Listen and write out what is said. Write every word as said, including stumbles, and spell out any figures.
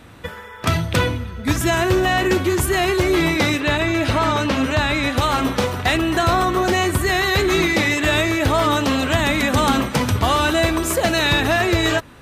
Güzeller güzeli Reyhan Reyhan, endamın ezeli Reyhan Reyhan, alem sene hey